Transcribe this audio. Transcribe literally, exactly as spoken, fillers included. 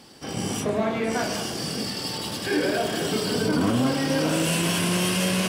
そこに入れない。